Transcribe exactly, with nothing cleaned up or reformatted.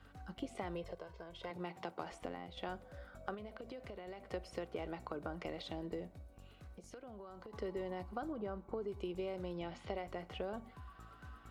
A kiszámíthatatlanság megtapasztalása, aminek a gyökere legtöbbször gyermekkorban keresendő. Egy szorongóan kötődőnek van ugyan pozitív élménye a szeretetről,